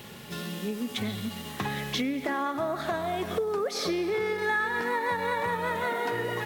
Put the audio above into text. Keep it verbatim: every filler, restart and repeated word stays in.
一阵直到海枯石烂，